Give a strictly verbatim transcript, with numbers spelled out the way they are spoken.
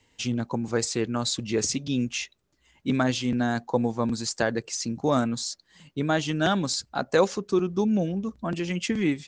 Imagina como vai ser nosso dia seguinte. Imagina como vamos estar daqui cinco anos. Imaginamos até o futuro do mundo onde a gente vive.